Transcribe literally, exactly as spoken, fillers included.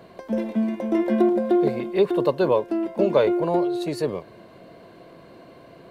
F と例えば今回この シーセブン